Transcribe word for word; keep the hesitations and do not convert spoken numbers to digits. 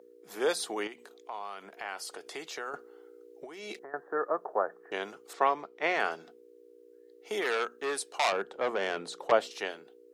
This week on Ask a Teacher, we answer a question from Anne. Here is part of Anne's question.